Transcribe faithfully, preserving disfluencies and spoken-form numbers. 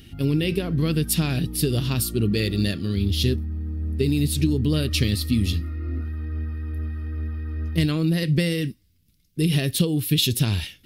And when they got Brother Ty to the hospital bed in that Marine ship, they needed to do a blood transfusion. And on that bed, they had told Fisher Ty,